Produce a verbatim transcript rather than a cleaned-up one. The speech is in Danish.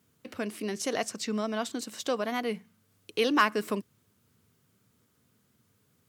på en finansielt attraktiv måde, men også nødt til at forstå, hvordan er det elmarkedet fungerer.